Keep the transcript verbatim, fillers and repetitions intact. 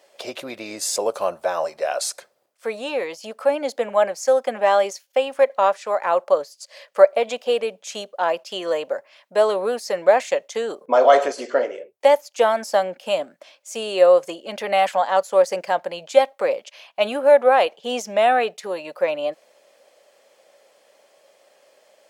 K Q E D's Silicon Valley desk. For years, Ukraine has been one of Silicon Valley's favorite offshore outposts for educated, cheap I T labor. Belarus and Russia, too. My wife is Ukrainian. That's John Sung Kim, C E O of the international outsourcing company JetBridge. And you heard right, he's married to a Ukrainian.